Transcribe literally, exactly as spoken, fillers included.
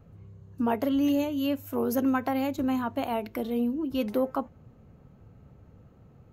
मटर ली है, ये फ्रोज़न मटर है जो मैं यहाँ पे ऐड कर रही हूँ। ये दो कप